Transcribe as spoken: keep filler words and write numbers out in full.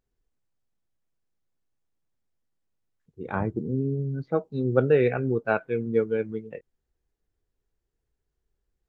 Thì ai cũng sốc vấn đề ăn mù tạt, rồi nhiều người mình lại